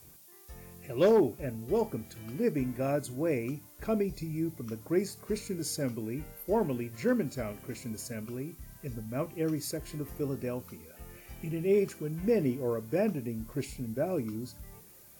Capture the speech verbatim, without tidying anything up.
Hello and welcome to Living God's Way, coming to you from the Grace Christian Assembly, formerly Germantown Christian Assembly, in the Mount Airy section of Philadelphia. In an age when many are abandoning Christian values,